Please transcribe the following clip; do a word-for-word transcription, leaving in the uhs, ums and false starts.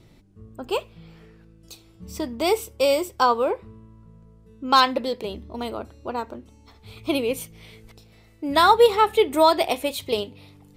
Okay, so this is our mandible plane. Oh my god, what happened? Anyways, now we have to draw the F H plane.